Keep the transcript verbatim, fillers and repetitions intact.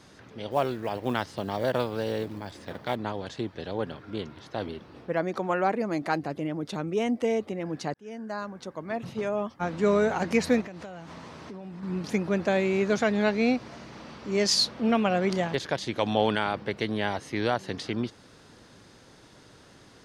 Igual alguna zona verde más cercana o así, pero bueno, bien, está bien. Pero a mí como el barrio me encanta, tiene mucho ambiente, tiene mucha tienda, mucho comercio. Yo aquí estoy encantada, llevo cincuenta y dos años aquí y es una maravilla. Es casi como una pequeña ciudad en sí misma.